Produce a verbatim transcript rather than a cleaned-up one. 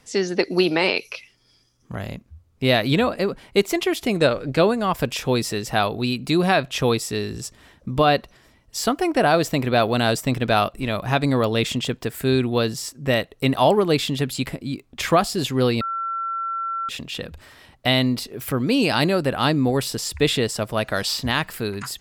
that we make. Right. Yeah. You know, it, it's interesting, though, going off of choices, how we do have choices, but something that I was thinking about when I was thinking about, you know, having a relationship to food was that in all relationships, you, you trust is really a relationship. And for me, I know that I'm more suspicious of like our snack foods